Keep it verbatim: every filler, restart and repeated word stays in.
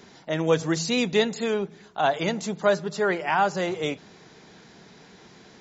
and was received into uh, into presbytery as a, a